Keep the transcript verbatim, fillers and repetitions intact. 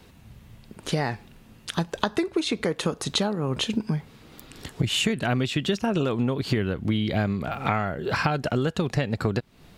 Yeah. I, th- I think we should go talk to Gerald, shouldn't we? We should. And we should just add a little note here that we um are had a little technical difficulty.